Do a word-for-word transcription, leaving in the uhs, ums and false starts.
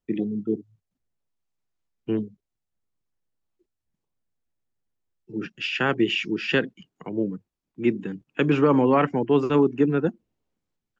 في اليومين دول. مم. والشعبي الش- والشرقي عموما جدا. ما بحبش بقى موضوع، عارف موضوع زود جبنه ده.